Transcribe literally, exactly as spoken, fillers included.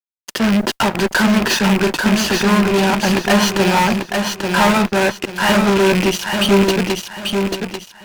Of the connection between Segovia and Estella, however, is heavily disputed.